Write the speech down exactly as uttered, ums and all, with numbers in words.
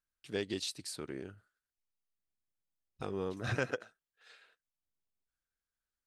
Ve geçtik soruyu. Tamam.